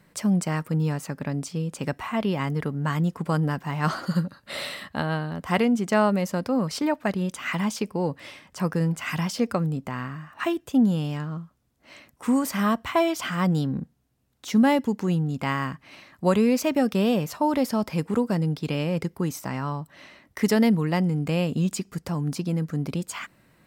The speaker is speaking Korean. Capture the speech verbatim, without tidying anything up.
청자분이어서 그런지 제가 팔이 안으로 많이 굽었나 봐요. 어, 다른 지점에서도 실력 발휘 잘 하시고 적응 잘 하실 겁니다. 화이팅이에요. 구사팔사 님, 주말 부부입니다. 월요일 새벽에 서울에서 대구로 가는 길에 듣고 있어요. 그전엔 몰랐는데 일찍부터 움직이는 분들이 참